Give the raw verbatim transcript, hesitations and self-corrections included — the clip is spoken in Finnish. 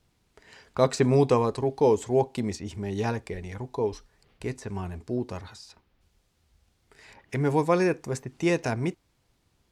Kaksi muuta ovat rukous ruokkimisihmeen jälkeen ja rukous Getsemaanen puutarhassa. Emme voi valitettavasti tietää, mit-